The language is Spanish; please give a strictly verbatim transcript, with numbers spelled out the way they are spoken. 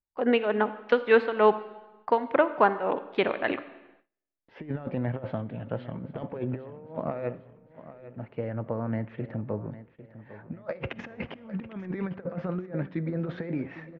Conmigo no. Entonces yo solo compro cuando quiero ver algo. Sí, no, tienes razón, tienes razón. No, pues yo, a ver, no es que yo no pago Netflix tampoco. No, es que sabes que últimamente me está pasando ya no estoy viendo series.